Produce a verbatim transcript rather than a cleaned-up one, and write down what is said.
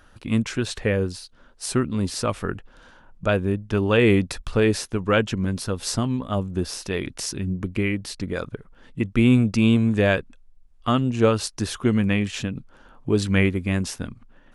Interest has certainly suffered by the delay to place the regiments of some of the states in brigades together, it being deemed that unjust discrimination was made against them.